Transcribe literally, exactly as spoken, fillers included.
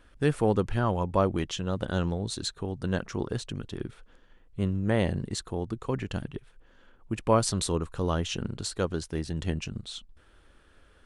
Therefore the power by which in other animals is called the natural estimative, in man is called the cogitative, which by some sort of collation discovers these intentions.